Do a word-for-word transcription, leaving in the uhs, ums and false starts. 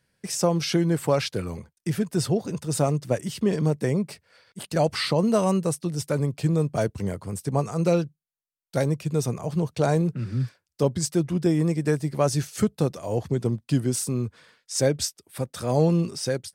Eine schöne Vorstellung. Ich finde das hochinteressant, weil ich mir immer denke, ich glaube schon daran, dass du das deinen Kindern beibringen kannst. Ich meine, Anderl, deine Kinder sind auch noch klein. Mhm. Da bist ja du derjenige, der dich quasi füttert auch mit einem gewissen Selbstvertrauen, selbst